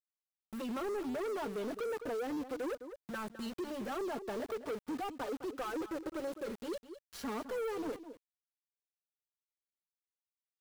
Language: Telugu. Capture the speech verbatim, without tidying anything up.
విమానంలో నా వెనుకున్న ప్రయాణికుడు నా సీటు మీద నా తలకు కొద్దిగా పైకి కాళ్ళు పెట్టుకునేసరికి షాక్ అయ్యాను.